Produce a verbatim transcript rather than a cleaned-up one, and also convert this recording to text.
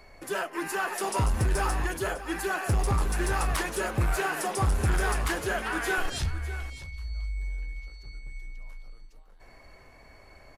Gece bıçak sabah filan, gece bıçak sabah filan, gece bıçak sabah filan, gece bıçak.